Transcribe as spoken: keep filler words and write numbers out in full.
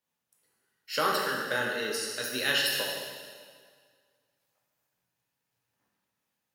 Sean's current band is As the Ashes Fall.